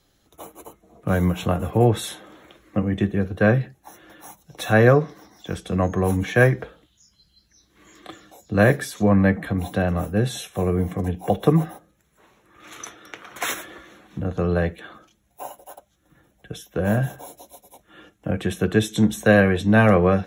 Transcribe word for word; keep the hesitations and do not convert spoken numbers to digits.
Very much like the horse that we did the other day. The tail, just an oblong shape. Legs, one leg comes down like this, following from his bottom. Another leg just there. Notice the distance there is narrower